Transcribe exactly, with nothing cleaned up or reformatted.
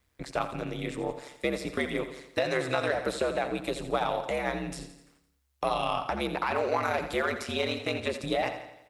stuff, and then the usual fantasy preview. Then there's another episode that week as well, and uh, I mean, I don't want to guarantee anything just yet,